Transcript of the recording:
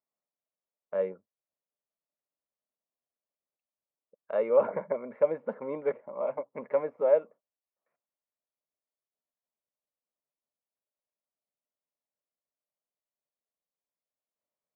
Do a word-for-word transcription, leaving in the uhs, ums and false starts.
أيوه. أيوه من خامس تخمين بك من خامس سؤال؟